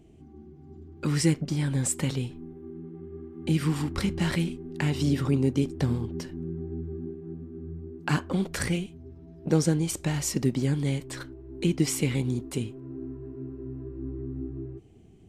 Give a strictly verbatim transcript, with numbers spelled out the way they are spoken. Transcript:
Vous êtes bien installé et vous vous préparez à vivre une détente, à entrer dans un espace de bien-être et de sérénité.